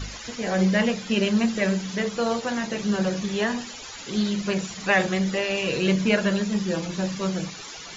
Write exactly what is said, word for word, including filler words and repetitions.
que ahorita le quieren meter de todo con la tecnología y pues realmente le pierden el sentido a muchas cosas.